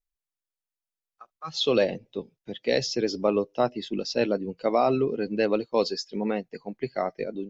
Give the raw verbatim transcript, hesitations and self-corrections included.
A passo lento, perché essere sballottati sulla sella di un cavallo rendeva le cose estremamente complicate ad un